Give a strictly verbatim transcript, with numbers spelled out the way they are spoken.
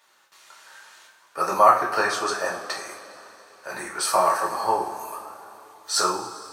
But the marketplace was empty, and he was far from home, so